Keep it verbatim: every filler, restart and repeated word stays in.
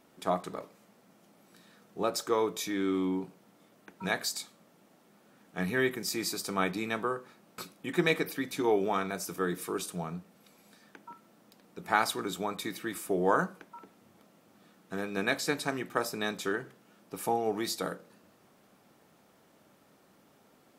talked about. Let's go to next. And here you can see system I D number. You can make it three two zero one. That's the very first one. The password is one two three four. And then the next time you press and enter, the phone will restart.